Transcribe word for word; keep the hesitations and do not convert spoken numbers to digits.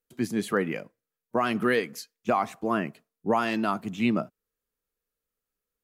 Business Radio. Brian Griggs, Josh Blank, Ryan Nakajima.